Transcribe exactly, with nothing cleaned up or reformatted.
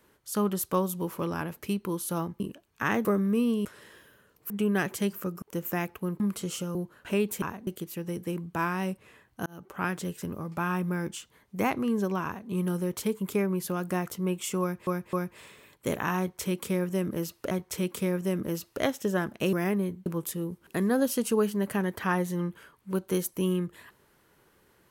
so disposable for a lot of people. So I, for me, do not take for the fact when to show pay tickets or they, they buy uh, projects and or buy merch. That means a lot. You know, they're taking care of me. So I got to make sure or, or that I take care of them as I take care of them as best as I'm able to. Another situation that kind of ties in with this theme,